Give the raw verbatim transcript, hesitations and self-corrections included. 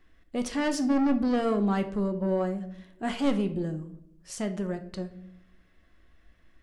"It has been a blow, my poor boy, a heavy blow," said the rector.